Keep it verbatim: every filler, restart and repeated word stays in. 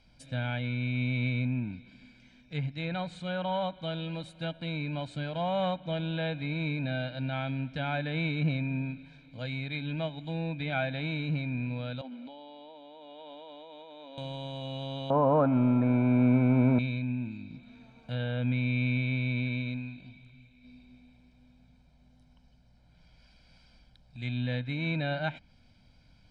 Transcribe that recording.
نستعين اهدنا الصراط المستقيم صراط الذين أنعمت عليهم غير المغضوب عليهم ولا الضالين آمين. للذين أحسنوا